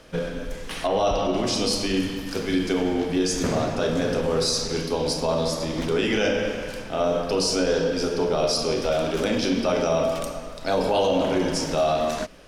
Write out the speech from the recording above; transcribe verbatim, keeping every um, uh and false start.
Alat budućnosti, kad vidite u vijestima taj metaverse, virtualne stvarnosti, video igre, a, to sve iza toga stoji taj Unreal Engine, tako da, evo, hvala vam na prilici da